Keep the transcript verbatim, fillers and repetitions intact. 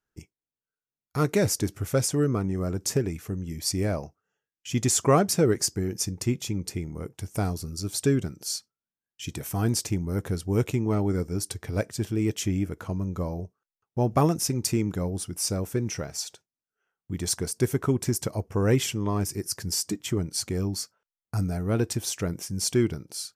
Our guest is Professor Emanuela Tilley from U C L. She describes her experience in teaching teamwork to thousands of students. She defines teamwork as working well with others to collectively achieve a common goal, while balancing team goals with self-interest. We discuss difficulties to operationalize its constituent skills and their relative strengths in students.